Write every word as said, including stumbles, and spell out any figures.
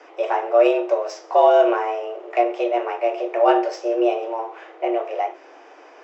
If I'm going to scold my grandkid and my grandkid don't want to see me anymore, then they'll be like,